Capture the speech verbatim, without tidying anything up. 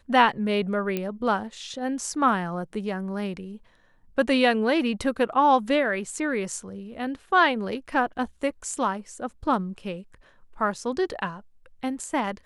That made Maria blush and smile at the young lady, but the young lady took it all very seriously and finally cut a thick slice of plum cake, parcelled it up, and said,